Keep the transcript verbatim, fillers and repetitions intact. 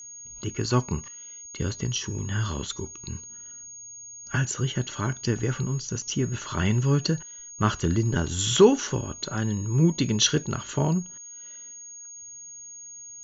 dicke Socken, die aus den Schuhen herausguckten. Als Richard fragte, wer von uns das Tier befreien wollte, machte Linda sofort einen mutigen Schritt nach vorn